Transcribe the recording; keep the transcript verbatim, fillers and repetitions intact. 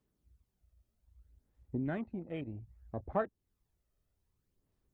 In nineteen eighty, a part